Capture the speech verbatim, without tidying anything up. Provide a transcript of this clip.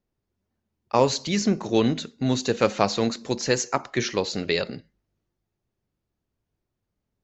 Aus diesem Grund muss der Verfassungsprozess abgeschlossen werden.